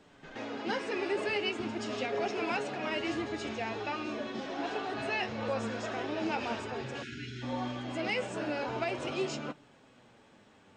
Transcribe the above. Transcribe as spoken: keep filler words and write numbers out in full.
У нас символізує різні почуття. Кожна маска має різні почуття. Там, наприклад, це посмішка, головна маска. За нею ховаються інші.